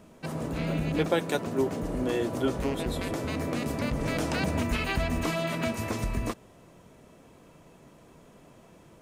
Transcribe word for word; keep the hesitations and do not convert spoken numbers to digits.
Mais pas quatre plots, mais deux plots ça suffit.